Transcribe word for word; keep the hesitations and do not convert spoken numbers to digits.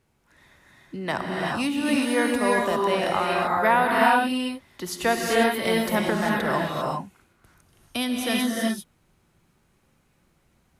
No. Usually we are told that they are rowdy, destructive, and temperamental. And since